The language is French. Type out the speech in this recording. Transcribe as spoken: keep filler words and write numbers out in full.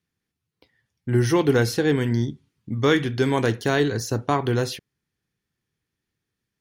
Le jour de la cérémonie, Boyd demande à Kyle sa part de l'assurance.